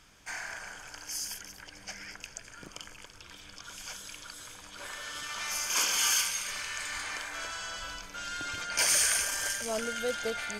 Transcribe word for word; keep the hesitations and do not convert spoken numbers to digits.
Well, the bit that you